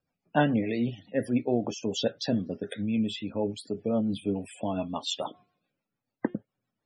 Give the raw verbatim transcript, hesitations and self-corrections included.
Annually, every August or September, the community holds the Burnsville Fire Muster.